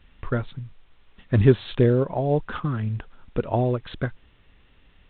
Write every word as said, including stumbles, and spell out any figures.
pressing, and his stare all kind but all expectant.